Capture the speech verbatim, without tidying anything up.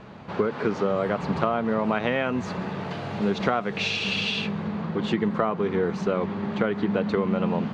quick because uh, I got some time here on my hands and there's traffic shh, which you can probably hear, so try to keep that to a minimum.